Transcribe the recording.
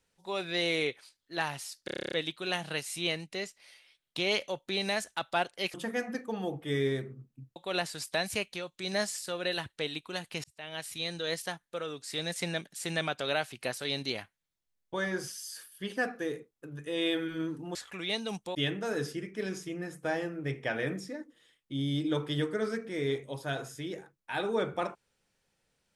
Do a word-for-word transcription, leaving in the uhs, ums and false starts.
poco de las películas recientes. ¿Qué opinas, aparte, un Mucha gente como que, poco la sustancia, qué opinas sobre las películas que están haciendo estas producciones cine- cinematográficas hoy en día? pues fíjate, em, Excluyendo un poco, tiendo a decir que el cine está en decadencia y lo que yo creo es de que, o sea, sí, algo de parte